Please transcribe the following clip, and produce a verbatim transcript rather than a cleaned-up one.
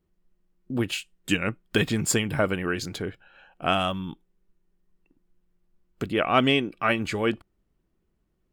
which, you know, they didn't seem to have any reason to. Um, but yeah, I mean, I enjoyed